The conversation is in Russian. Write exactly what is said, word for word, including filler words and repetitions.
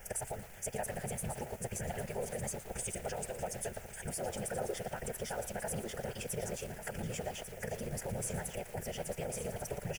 Таксофон. Всякий раз, когда хозяин снимал трубку, записанный на пленке голос произносил: «Простите, пожалуйста, двадцать центов». Но все, о чем я сказал выше, это так, детские шалости, проказы не выше, которые ищет себе развлечения. Как бы еще дальше. Когда Кевину исполнилось семнадцать лет, он совершает свой первый серьезный поступок.